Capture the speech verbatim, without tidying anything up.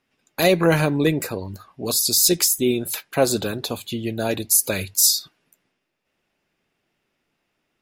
Abraham Lincoln was the sixteenth President of the United States.